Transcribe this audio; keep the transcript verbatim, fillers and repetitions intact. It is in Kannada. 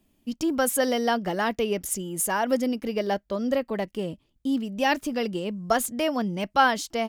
ಸಿಟಿ ಬಸ್ಸಲ್ಲೆಲ್ಲ ಗಲಾಟೆ ಎಬ್ಸಿ ಸಾರ್ವಜನಿಕ್ರಿಗೆಲ್ಲ ತೊಂದ್ರೆ ಕೊಡಕ್ಕೆ ಈ ವಿದ್ಯಾರ್ಥಿಗಳ್ಗೆ ಬಸ್ ಡೇ ಒಂದ್ ನೆಪ ಅಷ್ಟೇ.